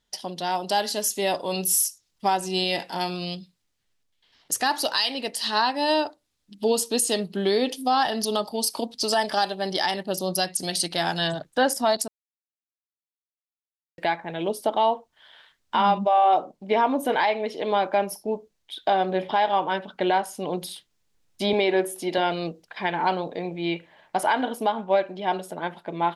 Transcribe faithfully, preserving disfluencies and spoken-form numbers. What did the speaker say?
Zeitraum da. Und dadurch, dass wir uns quasi, ähm, es gab so einige Tage, wo es ein bisschen blöd war, in so einer Großgruppe zu sein, gerade wenn die eine Person sagt, sie möchte gerne das heute, gar keine Lust darauf. Mhm. Aber wir haben uns dann eigentlich immer ganz gut ähm, den Freiraum einfach gelassen und die Mädels, die dann, keine Ahnung, irgendwie was anderes machen wollten, die haben das dann einfach gemacht.